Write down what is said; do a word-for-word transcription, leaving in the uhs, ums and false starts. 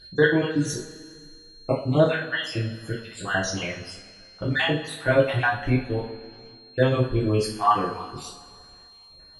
There was another reason for these last names. A man was proud to have people know who his father was.